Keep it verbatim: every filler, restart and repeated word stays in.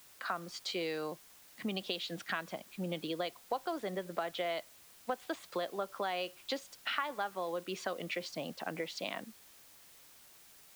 comes to communications, content, community? Like, what goes into the budget? What's the split look like? Just high level would be so interesting to understand.